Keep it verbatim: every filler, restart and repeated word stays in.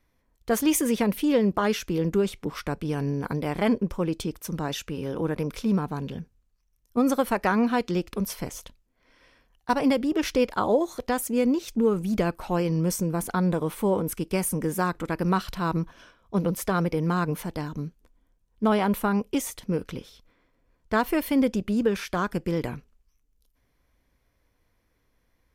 Das ließe sich an vielen Beispielen durchbuchstabieren, an der Rentenpolitik zum Beispiel oder dem Klimawandel. Unsere Vergangenheit legt uns fest. Aber in der Bibel steht auch, dass wir nicht nur wiederkäuen müssen, was andere vor uns gegessen, gesagt oder gemacht haben und uns damit den Magen verderben. Neuanfang ist möglich. Dafür findet die Bibel starke Bilder.